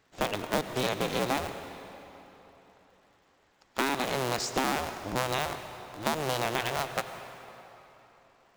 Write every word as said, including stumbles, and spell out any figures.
فالعد بإيمان قال إن استوى هنا ضمن معنى قد